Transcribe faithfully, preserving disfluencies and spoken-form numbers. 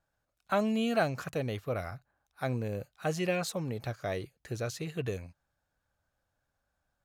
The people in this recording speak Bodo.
आंनि रां खाथायनायफोरा आंनो आजिरा समनि थाखाय थोजासे होदों।